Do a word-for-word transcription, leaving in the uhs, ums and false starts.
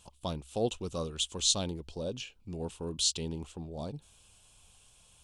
find fault with others for signing a pledge, nor for abstaining from wine.